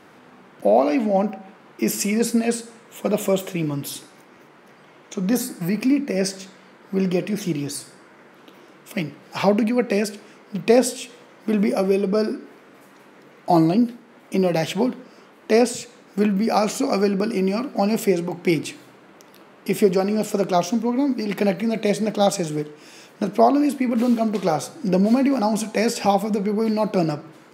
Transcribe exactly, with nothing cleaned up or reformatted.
all I want is seriousness for the first three months. So this weekly test will get you serious. Fine. How to give a test? The test will be available online in your dashboard. Test will be also available in your on your Facebook page. If you're joining us for the classroom program, we'll connecting the test in the class as well. The problem is people don't come to class. The moment you announce a test, half of the people will not turn up.